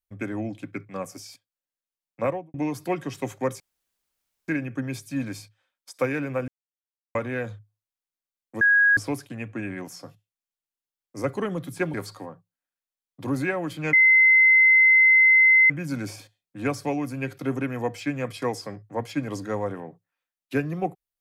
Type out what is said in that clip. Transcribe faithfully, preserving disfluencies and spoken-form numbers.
на переулке пятнадцать. Народу было столько, что в квартире не поместились, стояли на дворе. Высоцкий не появился. Закроем эту тему Невского. Друзья очень обиделись. Я с Володей некоторое время вообще не общался, вообще не разговаривал. Я не мог